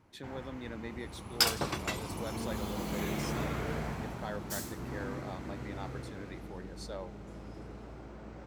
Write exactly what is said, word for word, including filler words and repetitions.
with them, you know, maybe explore uh, this website a little bit and see if chiropractic care uh, might be an opportunity for you. So